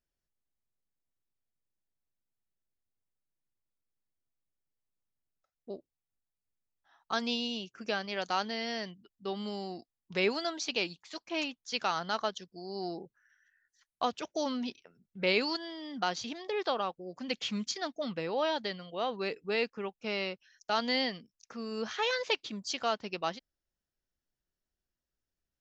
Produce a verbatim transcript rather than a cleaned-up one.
어, 아니, 그게 아니라 나는 너무 매운 음식에 익숙해 있지가 않아가지고, 아, 조금 히- 매운 맛이 힘들더라고. 근데 김치는 꼭 매워야 되는 거야? 왜, 왜 그렇게, 나는 그 하얀색 김치가 되게 맛있,